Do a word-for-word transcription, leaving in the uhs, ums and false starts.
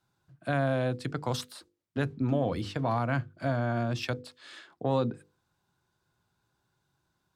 uh, type kost. Det må ikke være uh, kjøtt. Og